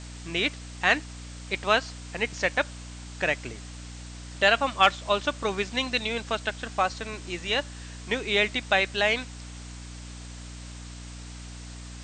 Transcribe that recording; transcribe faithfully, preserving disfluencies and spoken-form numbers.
neat and it was and it's set up correctly. Terraform also provisioning the new infrastructure faster and easier. New E L T pipeline